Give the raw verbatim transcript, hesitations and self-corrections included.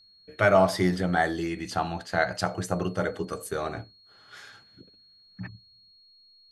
Però sì, il Gemelli, diciamo, c'ha c'ha questa brutta reputazione.